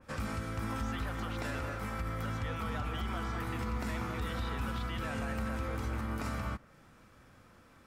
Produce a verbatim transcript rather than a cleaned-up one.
um sicherzustellen, dass wir nur ja niemals mit diesem fremden Ich in der Stille allein sein müssen.